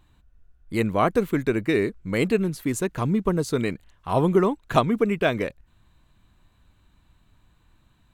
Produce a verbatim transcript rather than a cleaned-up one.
என் water ஃபில்டருக்கு maintenance ஃபீஸ கம்மி பண்ண சொன்னேன், அவங்களும் கம்மி பண்ணிட்டாங்க.